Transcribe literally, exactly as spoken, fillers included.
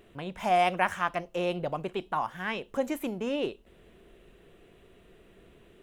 ไม่แพงราคากันเองเดี๋ยวบอลไปติดต่อให้เพื่อนชื่อซินดี้